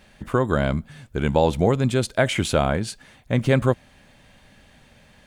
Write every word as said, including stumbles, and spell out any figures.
program that involves more than just exercise and can provide